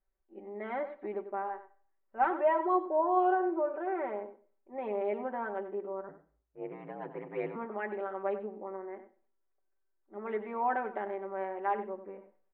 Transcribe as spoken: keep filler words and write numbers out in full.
என்ன ஸ்பீடுப்பா, அதான் வேகமா போறேன்னு சொல்றேன், இன்னும் ஹெல்மெட்டை தான் கழட்டிட்டு வரேன். சரி விடுங்க, திருப்பி ஹெல்மெட் மாட்டிக்கலாம் பைக்குக்கு போனோன்னே. நம்மளை இப்படி ஓட விட்டானே நம்ம லாலிபாப்பு.